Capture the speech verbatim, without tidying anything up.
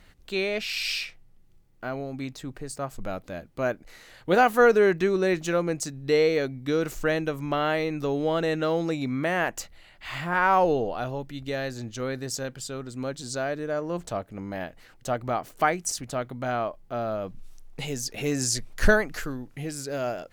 cash, I won't be too pissed off about that. But without further ado, ladies and gentlemen, today a good friend of mine, the one and only Matt Howell. I hope you guys enjoy this episode as much as I did. I love talking to Matt. We talk about fights. We talk about uh, his his current career, his uh,